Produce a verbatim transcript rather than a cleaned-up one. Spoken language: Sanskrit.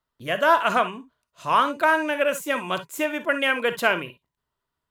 यदा अहं हाङ्ग्काङ्ग् नगरस्य मत्स्यविपण्यां गच्छामि।